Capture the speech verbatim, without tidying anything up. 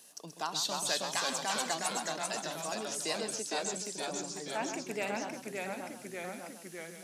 Und das schon seit ganz, ganz, ganz, ganz langer Zeit. Ich freue mich sehr, dass Sie da sind. Danke, danke, danke, danke.